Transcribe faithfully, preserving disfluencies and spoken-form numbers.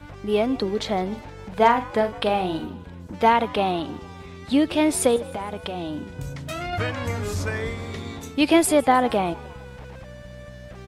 连读成 that again, that again. You can say that again. You can say that again.